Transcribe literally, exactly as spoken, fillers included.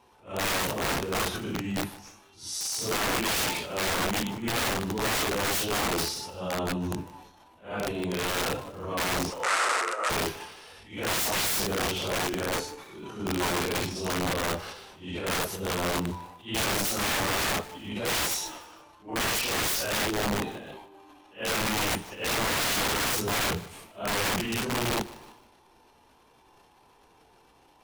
呃，这个与so uh, we we can work with ourselves, um, adding uh, around. You got something else, you got who is on the, you got um, even some, you got workshops adding every every uh, people.